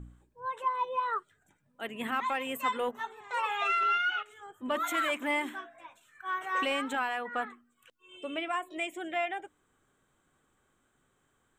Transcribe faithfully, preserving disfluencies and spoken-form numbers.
और यहाँ पर ये सब लोग बच्चे देख रहे हैं, प्लेन जा रहा है ऊपर। तो मेरी बात नहीं सुन रहे हो ना तो